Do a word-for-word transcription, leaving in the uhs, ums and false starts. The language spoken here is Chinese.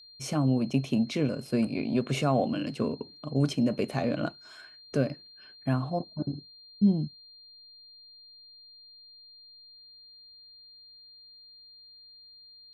项目已经停滞了，所以也也不需要我们了，就呃无情的被裁员了。对，然后嗯